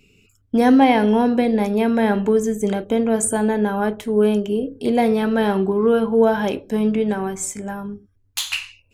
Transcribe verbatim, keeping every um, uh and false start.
Nyama ya ng'ombe na nyama ya mbuzi zinapendwa sana na watu wengi, ila nyama ya nguruwe huwa haipendwi na Waislamu.